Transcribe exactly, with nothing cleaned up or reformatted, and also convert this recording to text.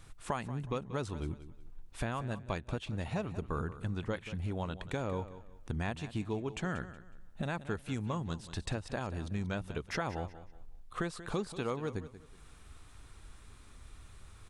frightened but resolute, found that by touching the head of the bird in the direction he wanted to go, the magic eagle would turn, and after a few moments to test out his new method of travel, Chris coasted over the